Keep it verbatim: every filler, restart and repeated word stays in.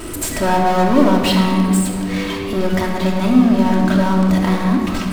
To are all options. You can rename your cloned app